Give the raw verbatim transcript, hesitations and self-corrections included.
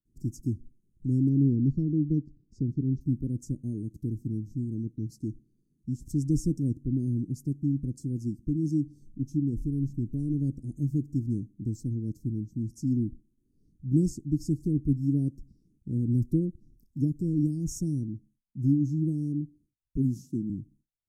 Vždycky. Mé jméno je Michal Doubek, jsem finanční poradce a lektor finanční gramotnosti. Již přes deset let pomáhám ostatním pracovat s jejich penězi, učím je finančně plánovat a efektivně dosahovat finančních cílů. Dnes bych se chtěl podívat na to, jaké já sám využívám pojištění.